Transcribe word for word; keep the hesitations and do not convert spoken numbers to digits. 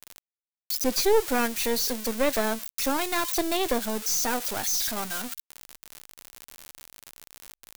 The two branches of the river join at the neighborhood's southwest corner.